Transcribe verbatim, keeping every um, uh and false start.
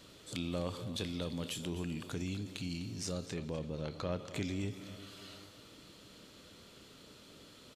अल्लाह जल्ला मजदुहुल करीम की ज़ात बाबरकात के लिए